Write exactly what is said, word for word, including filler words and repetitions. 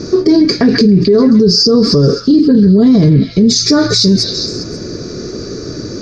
I don't think I can build the sofa even when instructions